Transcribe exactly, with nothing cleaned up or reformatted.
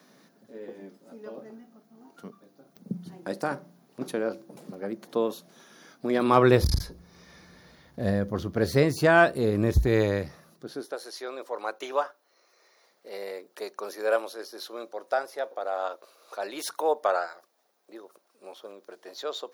Eh, si lo prende, por favor. Ahí está. Muchas gracias, Margarita. Todos muy amables eh, por su presencia en este, pues esta sesión informativa eh, que consideramos es de suma importancia para Jalisco, para, digo, no soy muy pretencioso,